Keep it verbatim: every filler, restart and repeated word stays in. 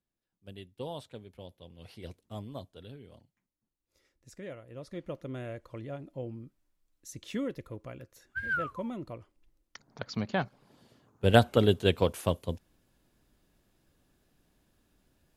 Men idag ska vi prata om något helt annat, eller hur Johan? Det ska vi göra. Idag ska vi prata med Carl Young om Security Copilot. Välkommen Carl. Tack så mycket. Berätta lite kortfattat.